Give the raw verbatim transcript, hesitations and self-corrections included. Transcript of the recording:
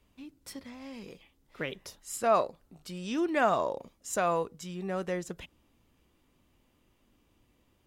today. Great. So, do you know? So, do you know there's a